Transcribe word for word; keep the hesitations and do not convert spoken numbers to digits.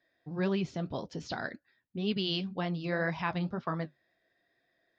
really simple to start. Maybe when you're having performance